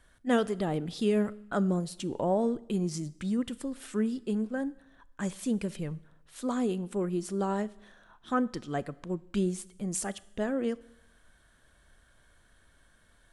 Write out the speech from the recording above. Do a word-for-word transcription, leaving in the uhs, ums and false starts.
Now that I am here amongst you all in this beautiful free England, I think of him, flying for his life, hunted like a poor beast in such peril,